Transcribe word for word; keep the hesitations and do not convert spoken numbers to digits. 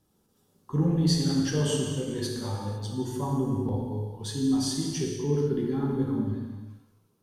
Cruni si lanciò su per le scale, sbuffando un poco, così massiccio e corto di gambe com'era.